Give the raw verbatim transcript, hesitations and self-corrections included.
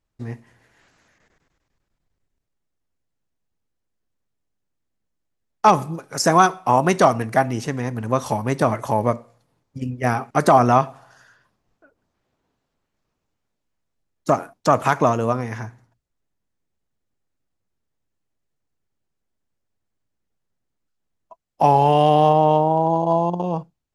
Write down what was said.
ใช่ไหมอ้าวแสดงว่าอ๋อไม่จอดเหมือนกันนี่ใช่ไหมเหมือนว่าขอไม่จอดขอแบบยิงยาวเอาจอดแล้วจอดจอดพักเหรอหรือว่าไงคะอ๋อ